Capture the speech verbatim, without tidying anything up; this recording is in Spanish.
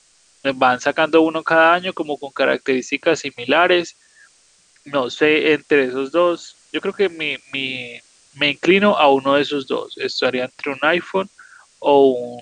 Van sacando uno cada año como con características similares. No sé, entre esos dos, yo creo que mi, mi, me inclino a uno de esos dos. Estaría entre un iPhone o un